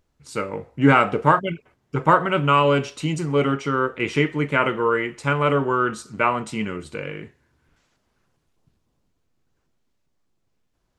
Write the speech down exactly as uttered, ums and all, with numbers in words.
So you have Department Department of Knowledge, Teens and Literature, a shapely category, ten letter words, Valentino's Day.